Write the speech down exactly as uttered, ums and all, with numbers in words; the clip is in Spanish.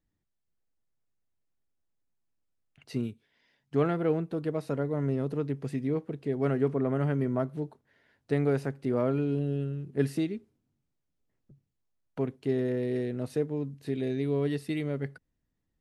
Sí. Yo me pregunto qué pasará con mis otros dispositivos porque, bueno, yo por lo menos en mi MacBook tengo desactivado el, el Siri porque, no sé, pues, si le digo, oye Siri, me pesca.